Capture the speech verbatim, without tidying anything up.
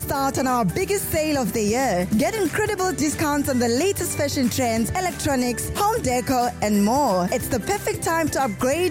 Start on our biggest sale of the year. Get incredible discounts on the latest fashion trends, electronics, home decor, and more. It's the perfect time to upgrade